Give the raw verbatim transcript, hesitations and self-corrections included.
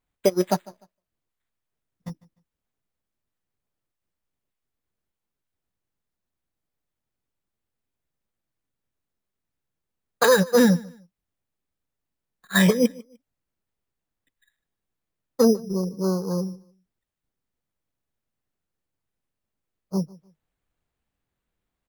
うんうん。はい。うんうんうんうん。うん。